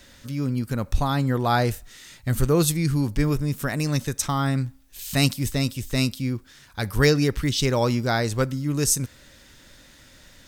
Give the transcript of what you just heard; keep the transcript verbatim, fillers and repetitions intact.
you and you can apply in your life. And for those of you who have been with me for any length of time, thank you, thank you, thank you. I greatly appreciate all you guys, whether you listen